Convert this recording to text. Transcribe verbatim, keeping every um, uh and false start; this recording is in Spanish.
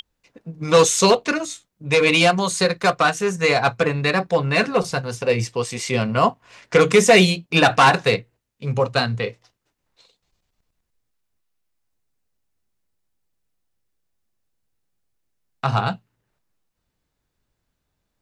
Nosotros deberíamos ser capaces de aprender a ponerlos a nuestra disposición, ¿no? Creo que es ahí la parte importante. Ajá.